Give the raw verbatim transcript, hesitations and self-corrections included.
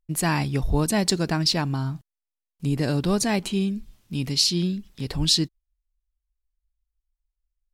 现在有活在这个当下吗？你的耳朵在听，你的心也同时